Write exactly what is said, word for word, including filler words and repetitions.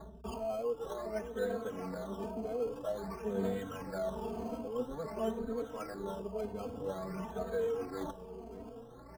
Uh, it was a long experience. I mean, uh, just, you know, it was fun to play, and uh, it was, it was fun. It was fun, and uh, the boys got around and stuff. It was great.